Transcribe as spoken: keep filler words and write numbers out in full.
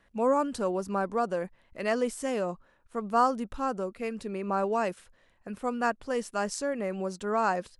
Moronto was my brother, and Eliseo. From Val di Pardo came to me my wife, and from that place thy surname was derived.